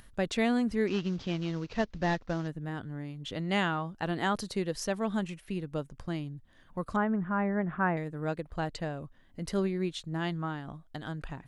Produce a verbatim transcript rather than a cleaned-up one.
By trailing through Egan Canyon, we cut the backbone of the mountain range, and now, at an altitude of several hundred feet above the plain, we're climbing higher and higher the rugged plateau until we reach Nine Mile and Unpack.